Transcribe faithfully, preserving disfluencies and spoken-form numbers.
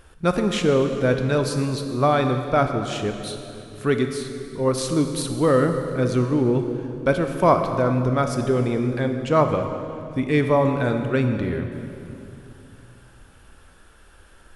Nothing showed that Nelson's line of battleships, frigates, or sloops were, as a rule, better fought than the Macedonian and Java, the Avon and Reindeer.